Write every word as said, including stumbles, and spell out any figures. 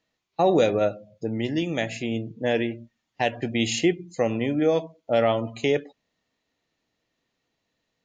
However, the milling machinery had to be shipped from New York around Cape Horn.